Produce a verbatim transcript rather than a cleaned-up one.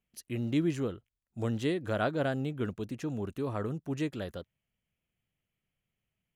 Individual, म्हणजे घराघरांनी गणपतीच्यो मुर्त्यो हाडून पुजेक लायतात.